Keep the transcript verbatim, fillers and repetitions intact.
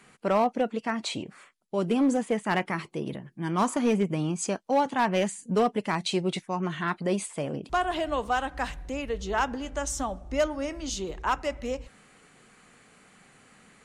próprio aplicativo. Podemos acessar a carteira na nossa residência ou através do aplicativo de forma rápida e célere. Para renovar a carteira de habilitação pelo M G App,